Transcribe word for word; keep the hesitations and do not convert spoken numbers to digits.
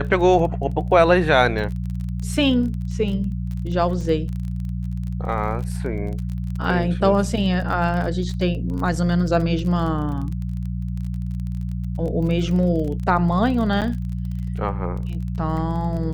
pegou roupa com ela já, né? Sim, sim. Já usei. Ah, sim. Ah, então, assim, a, a gente tem mais ou menos a mesma... O, o mesmo tamanho, né? Aham. Então,